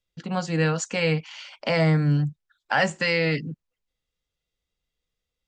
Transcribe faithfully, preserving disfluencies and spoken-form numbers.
últimos videos que, em, este,